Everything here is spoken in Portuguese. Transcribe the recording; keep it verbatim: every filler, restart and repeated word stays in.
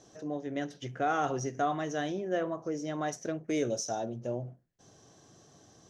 movimento de carros e tal, mas ainda é uma coisinha mais tranquila, sabe? Então,